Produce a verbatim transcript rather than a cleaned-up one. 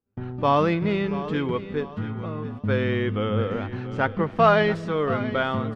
falling into a pit of favor, sacrifice or imbalance.